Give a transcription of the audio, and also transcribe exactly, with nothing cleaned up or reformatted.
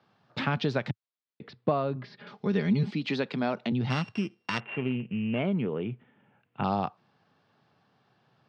patches that can fix bugs, or there are new features that come out, and you have to actually manually uh,